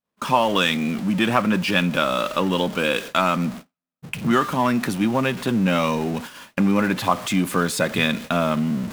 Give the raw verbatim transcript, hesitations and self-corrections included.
calling, we did have an agenda a little bit. Um, we were calling because we wanted to know, and we wanted to talk to you for a second, um,